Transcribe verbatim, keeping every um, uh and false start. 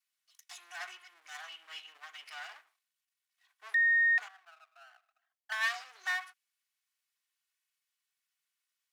and not even knowing where you want to go? Well, I love